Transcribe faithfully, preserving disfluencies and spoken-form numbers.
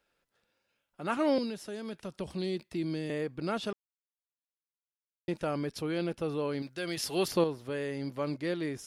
אנחנו נסיים את התוכנית עם בנה של התוכנית המצוינת הזו, עם דמיס רוסוס ועם ונגליס.